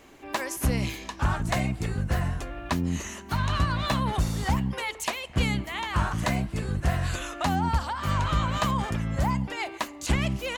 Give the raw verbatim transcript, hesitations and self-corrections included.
Mercy, I'll take you there. Oh, let me take you there. I'll take you there. Oh, let me take you